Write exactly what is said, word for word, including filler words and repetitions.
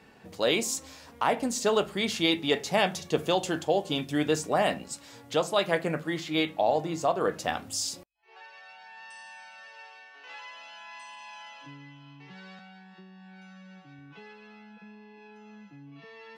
place, I can still appreciate the attempt to filter Tolkien through this lens, just like I can appreciate all these other attempts.